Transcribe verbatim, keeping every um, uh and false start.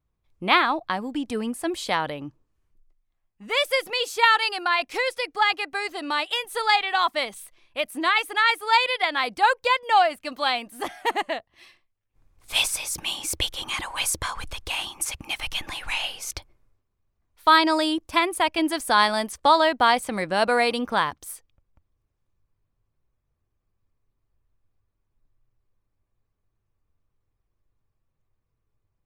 Now I will be doing some shouting. This is me shouting in my acoustic blanket booth in my insulated office. It's nice and isolated and I don't get noise complaints. This is me speaking at a whisper with the gain significantly raised. Finally, ten seconds of silence followed by some reverberating claps.